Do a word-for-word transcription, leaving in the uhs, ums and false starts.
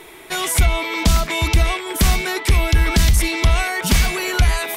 Some bubble gum from the corner, Maxi Mart. Yeah, we laugh